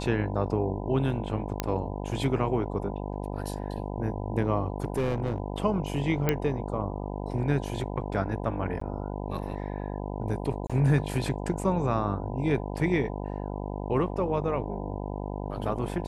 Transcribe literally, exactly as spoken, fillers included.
사실 나도 오 년 전부터 주식을 하고 있거든. 아 진짜? 네, 내가 그때는 처음 주식할 때니까 국내 주식밖에 안 했단 말이야. 어, 어. 근데 또 국내 주식 특성상 이게 되게 어렵다고 하더라고. 맞아. 나도 실제